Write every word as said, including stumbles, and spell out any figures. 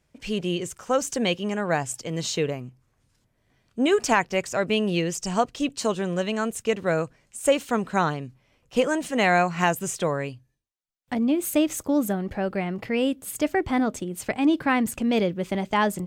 P D is close to making an arrest in the shooting. New tactics are being used to help keep children living on Skid Row safe from crime. Caitlin Finero has the story. A new Safe School Zone program creates stiffer penalties for any crimes committed within a thousand